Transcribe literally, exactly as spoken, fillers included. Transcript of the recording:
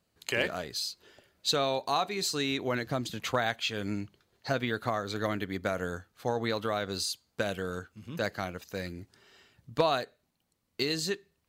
okay. the ice. So obviously, when it comes to traction, heavier cars are going to be better. Four-wheel drive is better, mm-hmm. that kind of thing. But is it